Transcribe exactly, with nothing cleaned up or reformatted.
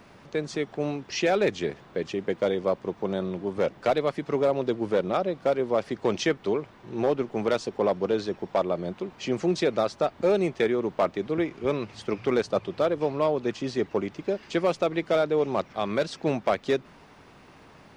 Atenție cum și alege pe cei pe care îi va propune în guvern. Care va fi programul de guvernare, care va fi conceptul, modul cum vrea să colaboreze cu Parlamentul și în funcție de asta, în interiorul partidului, în structurile statutare, vom lua o decizie politică ce va stabili calea de urmat. Am mers cu un pachet